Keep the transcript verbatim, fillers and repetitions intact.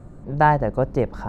ได้แต่ก็เจ็บขา